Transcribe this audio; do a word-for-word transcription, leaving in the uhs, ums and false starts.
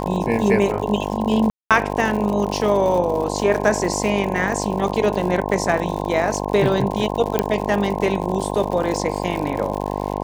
y, sí, y, me, y, me, y me impactan mucho ciertas escenas y no quiero tener pesadillas, pero entiendo perfectamente el gusto por ese género.